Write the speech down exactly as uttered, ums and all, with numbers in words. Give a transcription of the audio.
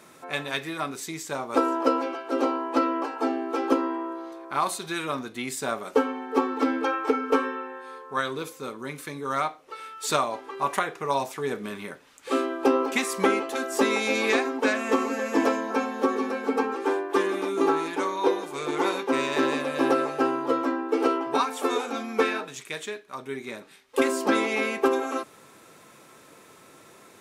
And I did it on the C seventh. I also did it on the D seventh, where I lift the ring finger up. So I'll try to put all three of them in here. Kiss me, Tootsie, and then do it over again. Watch for the mail. Did you catch it? I'll do it again. Kiss me, Tootsie.